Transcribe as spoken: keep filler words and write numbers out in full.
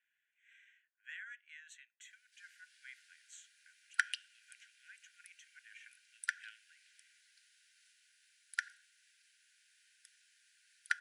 There it is in two different wavelengths at the well of the July twenty-two edition of the Downlink.